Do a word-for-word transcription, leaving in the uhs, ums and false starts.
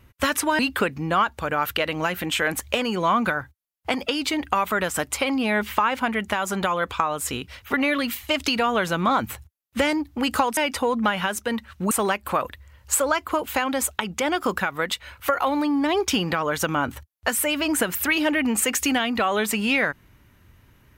That's why we could not put off getting life insurance any longer. An agent offered us a ten-year, five hundred thousand dollars policy for nearly fifty dollars a month. Then we called. I told my husband, we SelectQuote. SelectQuote found us identical coverage for only nineteen dollars a month, a savings of three hundred sixty-nine dollars a year.